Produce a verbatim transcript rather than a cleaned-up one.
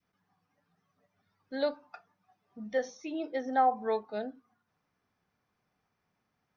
Look, the seam is now broken.